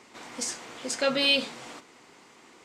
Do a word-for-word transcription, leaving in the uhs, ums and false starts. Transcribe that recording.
इस, इसका भी